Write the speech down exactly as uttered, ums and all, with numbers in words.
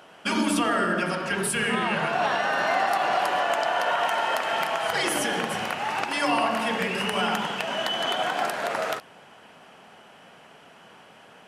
Loser dapat kultur. Face it, New York, Quebec.